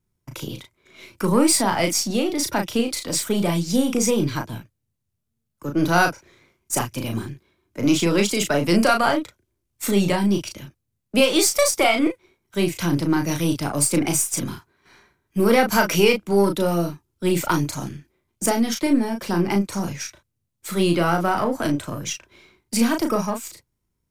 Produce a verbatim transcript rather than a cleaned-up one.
Paket. Größer als jedes Paket, das Frieda je gesehen hatte. »Guten Tag«, sagte der Mann. »Bin ich hier richtig bei Winterwald?« Frieda nickte. »Wer ist es denn?« rief Tante Margarete aus dem Esszimmer. »Nur der Paketbote«, rief Anton. Seine Stimme klang enttäuscht. Frieda war auch enttäuscht. Sie hatte gehofft,